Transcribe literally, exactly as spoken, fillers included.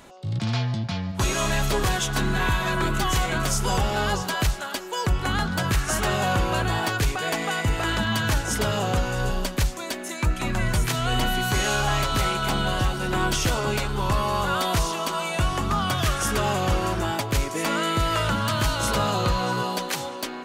We don't have to rush tonight, we can take it slow.